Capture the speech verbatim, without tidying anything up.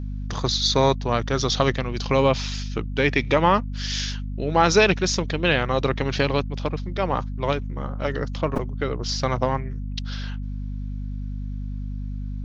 تخصصات وهكذا. اصحابي كانوا بيدخلوها بقى في بدايه الجامعه، ومع ذلك لسه مكمله، يعني اقدر اكمل فيها لغايه ما اتخرج من الجامعه، لغايه ما اجي اتخرج وكده. بس انا طبعا